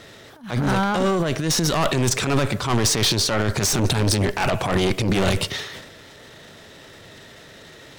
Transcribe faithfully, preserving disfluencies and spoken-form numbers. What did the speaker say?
I can be uh, like, oh, like this is, all, and it's kind of like a conversation starter because sometimes when you're at a party, it can be like,